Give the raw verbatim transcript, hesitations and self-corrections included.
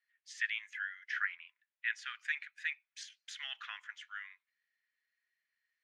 sitting through training. And so think think small conference room